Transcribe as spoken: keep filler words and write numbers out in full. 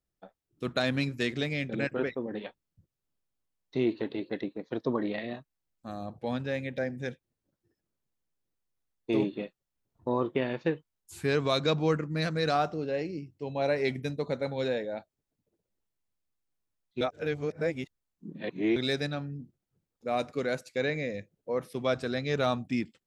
तो टाइमिंग देख लेंगे इंटरनेट पे। तो बढ़िया, ठीक है ठीक है ठीक है, फिर तो बढ़िया है यार। हाँ पहुंच जाएंगे टाइम फिर। तो ठीक है, और क्या है फिर? फिर वाघा बॉर्डर में हमें रात हो जाएगी तो हमारा एक दिन तो खत्म हो जाएगा। अगले दिन हम रात को रेस्ट करेंगे और सुबह चलेंगे राम तीर्थ।